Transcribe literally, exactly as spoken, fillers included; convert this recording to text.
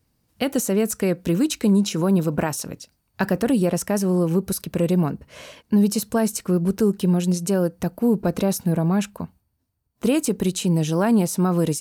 Это советская привычка ничего не выбрасывать, о которой я рассказывала в выпуске про ремонт. Но ведь из пластиковой бутылки можно сделать такую потрясную ромашку. Третья причина — желание самовыразиться.